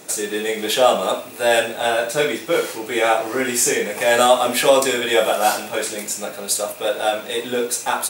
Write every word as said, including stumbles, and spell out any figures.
in English armour, then uh, Toby's book will be out really soon, okay, and I'll, I'm sure I'll do a video about that and post links and that kind of stuff, but um, it looks absolutely